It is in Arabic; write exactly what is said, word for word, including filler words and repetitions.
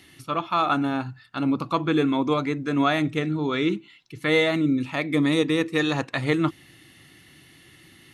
بصراحة أنا أنا متقبّل الموضوع جدًا وأيًا كان هو إيه، كفاية يعني إن الحياة الجامعية ديّة هي اللي هتأهّلنا